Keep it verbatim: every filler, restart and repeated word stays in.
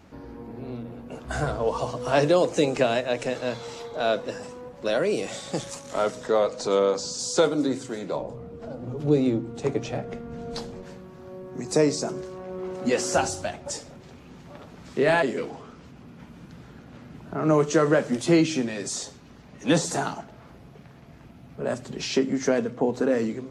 Well, I don't think I, I can... Uh, uh, Larry? I've got uh, seventy-three dollars. Uh, will you take a check? Let me tell you something. You're suspect. Yeah, you. I don't know what your reputation is in this town, but after the shit you tried to pull today, you can